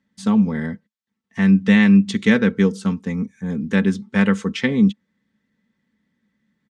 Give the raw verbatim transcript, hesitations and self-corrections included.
somewhere, and then together build something uh, that is better for change.